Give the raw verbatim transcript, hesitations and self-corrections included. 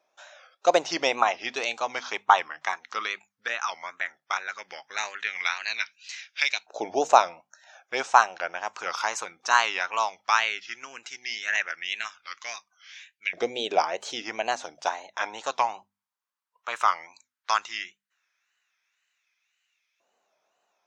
ก็เป็นที่ใหม่ๆที่ตัวเองก็ไม่เคยไปเหมือนกันก็เลยได้เอามาแบ่งปันแล้วก็บอกเล่าเรื่องราวนั้นน่ะให้กับคุณผู้ฟังได้ฟังกันนะครับเผื่อใครสนใจอยากลองไปที่นู่นที่นี่อะไรแบบนี้เนาะแล้วก็มันก็มีหลายที่ที่มันน่าสนใจอันนี้ก็ต้องไปฟังตอนที่